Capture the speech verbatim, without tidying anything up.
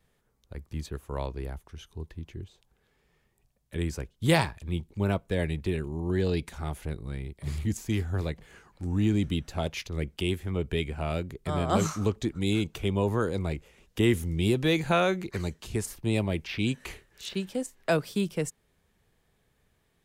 Like, these are for all the after-school teachers. And he's like, yeah. And he went up there and he did it really confidently. And you see her, like, really be touched and, like, gave him a big hug. And uh. then like, looked at me, came over and, like, gave me a big hug and, like, kissed me on my cheek. She kissed? Oh, he kissed.